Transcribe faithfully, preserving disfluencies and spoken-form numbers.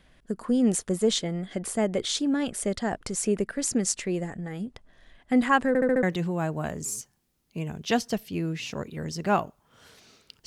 The Queen's physician had said that she might sit up to see the Christmas tree that night and have her compared to who I was, you know, just a few short years ago.